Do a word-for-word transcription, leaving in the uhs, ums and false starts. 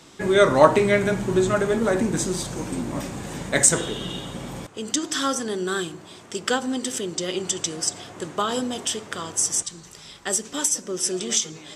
We are rotting and then food is not available. I think this is totally not acceptable. In two thousand nine, the Government of India introduced the biometric card system as a possible solution